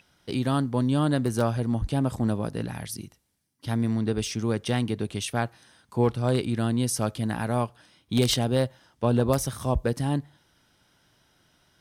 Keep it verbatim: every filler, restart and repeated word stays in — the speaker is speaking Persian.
ایران بنیان به ظاهر محکم خانواده لرزید. کمی مونده به شروع جنگ دو کشور، کردهای ایرانی ساکن عراق یه شبه با لباس خواب به تن